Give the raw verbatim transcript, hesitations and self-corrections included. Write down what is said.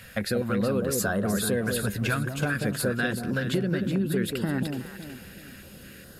X overload a site or service with junk traffic so that legitimate users can't